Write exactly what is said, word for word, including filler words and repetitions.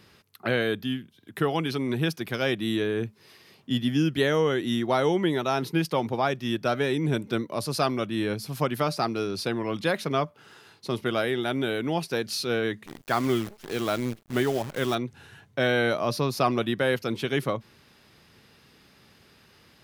Øh, de kører rundt i sådan en hestekaret i, øh, i de hvide bjerge i Wyoming, og der er en snestorm på vej, de, der er ved at indhente dem, og så, samler de, så får de først samlet Samuel L. Jackson op, som spiller en eller anden øh, nordstats øh, gammel et eller andet major, et eller andet, øh, og så samler de bagefter en sheriff op.